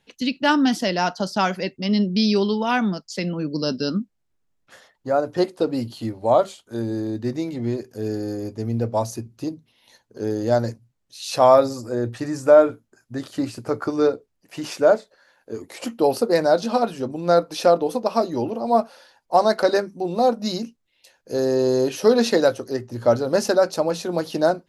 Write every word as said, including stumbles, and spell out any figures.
Elektrikten mesela tasarruf etmenin bir yolu var mı senin uyguladığın? Yani pek tabii ki var. Ee, dediğin gibi e, demin de bahsettiğin e, yani şarj e, prizlerdeki işte takılı fişler e, küçük de olsa bir enerji harcıyor. Bunlar dışarıda olsa daha iyi olur ama ana kalem bunlar değil. Ee, şöyle şeyler çok elektrik harcar. Mesela çamaşır makinen